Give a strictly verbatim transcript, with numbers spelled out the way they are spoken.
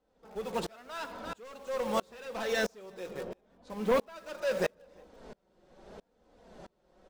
खुद कुछ करना, चोर चोर मौसेरे भाई ऐसे होते थे, समझौता करते थे।